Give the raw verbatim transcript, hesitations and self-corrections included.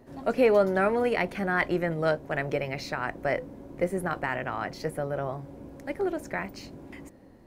Okay, well normally I cannot even look when I'm getting a shot, but this is not bad at all. It's just a little, like a little scratch.